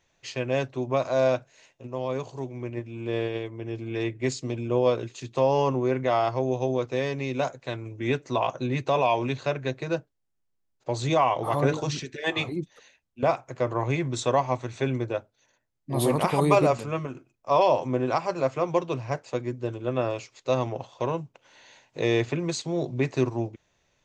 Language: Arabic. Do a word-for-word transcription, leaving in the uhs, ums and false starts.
شناته بقى، ان هو يخرج من ال من الجسم اللي هو الشيطان ويرجع هو هو تاني. لا كان بيطلع ليه طلعة وليه خارجة كده فظيعة، وبعد اه كده لا يخش تاني. رهيب. لا كان رهيب بصراحة في الفيلم ده. ومن نظراته احد قوية بقى جدا. الافلام ال- اه من الاحد الافلام برضو الهادفة جدا اللي انا شفتها مؤخرا، آه، فيلم اسمه بيت الروبي.